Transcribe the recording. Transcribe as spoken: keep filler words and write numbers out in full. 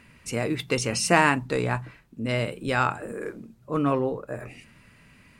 yhteisiä sääntöjä ja on ollut